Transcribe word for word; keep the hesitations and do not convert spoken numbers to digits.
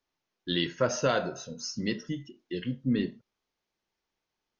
Les façades sont symétriques et rythmées.